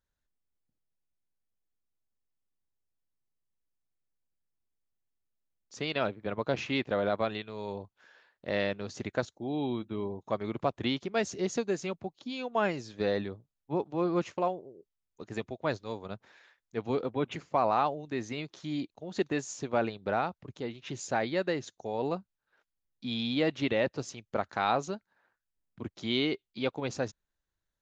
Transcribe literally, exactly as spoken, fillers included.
Sim, não, eu vivia no Abacaxi, trabalhava ali no, é, no Siri Cascudo, com o amigo do Patrick, mas esse é o desenho um pouquinho mais velho. Vou, vou, vou te falar um, quer dizer, um pouco mais novo, né? Eu vou, eu vou te falar um desenho que com certeza você vai lembrar, porque a gente saía da escola e ia direto assim para casa, porque ia começar.